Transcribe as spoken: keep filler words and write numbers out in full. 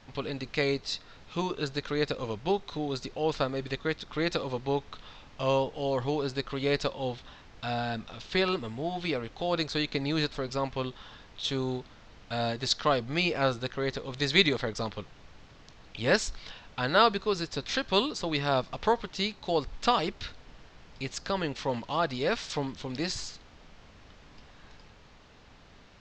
indicate who is the creator of a book, who is the author, maybe the creator of a book, or, or who is the creator of um, a film, a movie, a recording. So you can use it, for example, to uh, describe me as the creator of this video, for example. Yes. And now because it's a triple, so we have a property called type. It's coming from R D F, from from this